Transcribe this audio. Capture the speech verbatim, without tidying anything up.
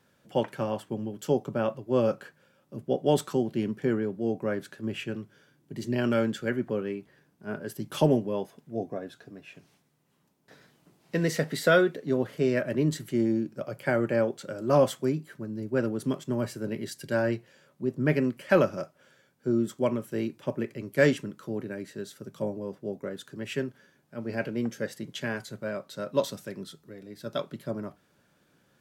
podcast when we'll talk about the work of what was called the Imperial War Graves Commission, but is now known to everybody uh, as the Commonwealth War Graves Commission. In this episode, you'll hear an interview that I carried out uh, last week when the weather was much nicer than it is today with Megan Kelleher, who's one of the public engagement coordinators for the Commonwealth War Graves Commission, and we had an interesting chat about uh, lots of things really, so that will be coming up.